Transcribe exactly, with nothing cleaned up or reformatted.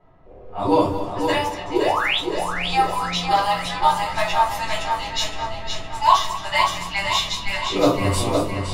Алло. Здравствуйте. Я получила анализ мозга, хочу оценить. Сможете подать следующий, следующий, следующий.